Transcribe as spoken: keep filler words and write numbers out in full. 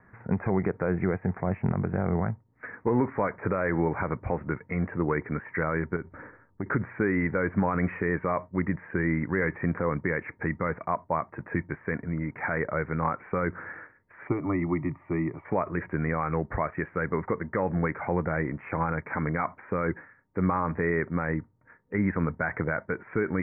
until we get those U S inflation numbers out of the way. Well, it looks like today we'll have a positive end to the week in Australia, but we could see those mining shares up. We did see Rio Tinto and B H P both up by up to two percent in the U K overnight. So certainly we did see a slight lift in the iron ore price yesterday, but we've got the Golden Week holiday in China coming up. So demand there may ease on the back of that, but certainly